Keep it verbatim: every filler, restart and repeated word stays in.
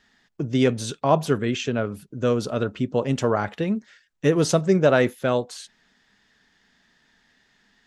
the obs- observation of those other people interacting, it was something that I felt